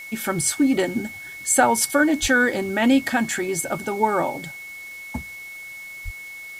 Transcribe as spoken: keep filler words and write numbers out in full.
from Sweden, sells furniture in many countries of the world.